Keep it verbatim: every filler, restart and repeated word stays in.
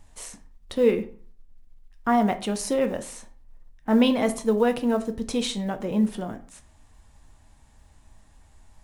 two. I am at your service. I mean as to the working of the petition, not the influence.